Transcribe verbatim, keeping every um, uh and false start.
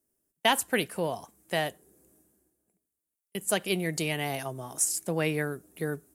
That's pretty cool. That it's like in your D N A almost, the way your your